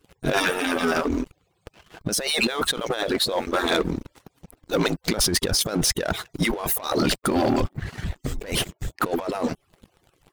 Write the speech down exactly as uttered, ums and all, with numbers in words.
Eh, men sen gillar jag också de här liksom, eh, de klassiska svenska Johan Falk och Beck och Valanti